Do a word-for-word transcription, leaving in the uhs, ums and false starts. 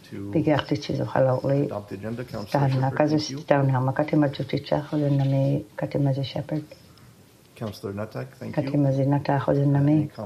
Pigiartichi Haloli, Dana Kazis down Hamakatima Tuticha, Holinami, Katimazi Shepherd. Councillor Nuttall, thank you. Katimazi Nuttall, Holinami.